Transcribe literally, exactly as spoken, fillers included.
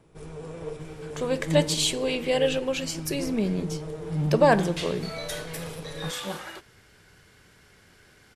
Człowiek traci siłę i wiarę, że może się coś zmienić. To bardzo boli.